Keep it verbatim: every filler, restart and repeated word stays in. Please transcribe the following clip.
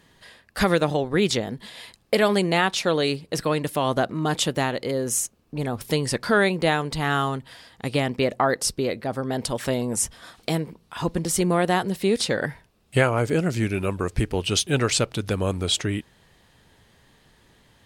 cover the whole region, it only naturally is going to follow that much of that is, you know, things occurring downtown, again, be it arts, be it governmental things, and hoping to see more of that in the future. Yeah, I've interviewed a number of people, just intercepted them on the street.